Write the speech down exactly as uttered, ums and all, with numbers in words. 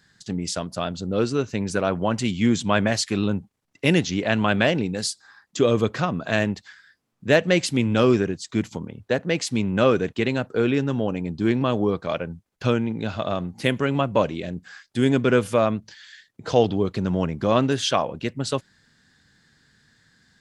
to me sometimes. And those are the things that I want to use my masculine energy and my manliness to overcome. And that makes me know that it's good for me. That makes me know that getting up early in the morning and doing my workout and toning, um, tempering my body and doing a bit of um, cold work in the morning, go in the shower, get myself